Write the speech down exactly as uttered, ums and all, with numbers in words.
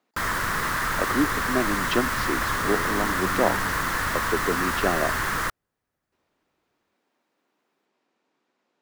A group of men in jumpsuits walk along the dock of the Gummi Jaya.